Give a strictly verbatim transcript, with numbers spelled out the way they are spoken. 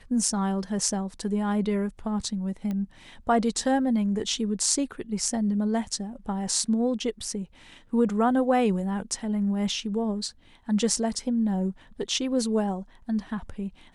reconciled herself to the idea of parting with him by determining that she would secretly send him a letter by a small gypsy who would run away without telling where she was, and just let him know that she was well and happy